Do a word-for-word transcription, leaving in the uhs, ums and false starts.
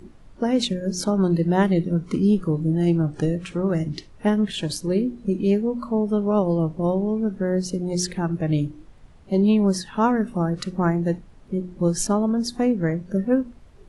Pleasure, someone demanded of the eagle the name of the truant. Anxiously, the eagle called the roll of all the birds in his company, and he was horrified to find that it was Solomon's favorite, the hoop.